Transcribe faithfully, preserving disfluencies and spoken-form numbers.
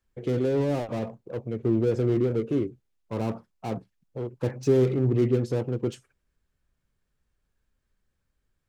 अकेले हो आप, आप अपने कुछ भी ऐसे वीडियो देखी, और आप आप कच्चे इंग्रेडिएंट से आपने कुछ